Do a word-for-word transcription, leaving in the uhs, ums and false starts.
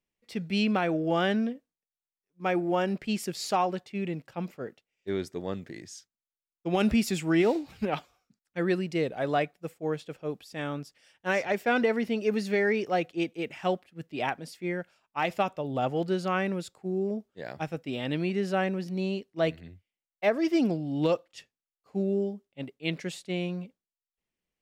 to be my one, my one piece of solitude and comfort. It was the One Piece. The One Piece is real? No, I really did. I liked the Forest of Hope sounds, and I, I found everything. It was very like it. It helped with the atmosphere. I thought the level design was cool. Yeah. I thought the enemy design was neat. Like mm-hmm. everything looked cool and interesting.